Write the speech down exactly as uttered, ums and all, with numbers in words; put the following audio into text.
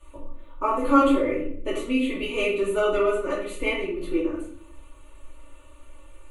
On the contrary, that Dmitri behaved as though there was an understanding between us.